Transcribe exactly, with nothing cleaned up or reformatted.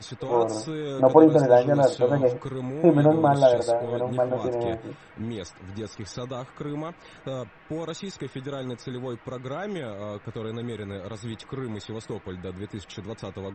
ситуации, no когда разложилась в Крыму, sí, menos mal, la verdad, о нехватке мест в детских садах Крыма. По Российской федеральной целевой программе, которой намерены развить Крым и Севастополь до две тысячи двадцатого года,